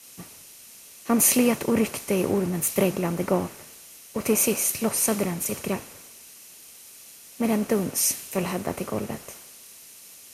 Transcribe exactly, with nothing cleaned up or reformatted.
Han slet och ryckte i ormens dreglande gap, och till sist lossade den sitt grepp. Med en duns föll Hedda till golvet.